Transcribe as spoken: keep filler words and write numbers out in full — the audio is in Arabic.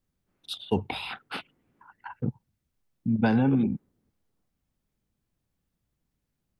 الصبح بنام.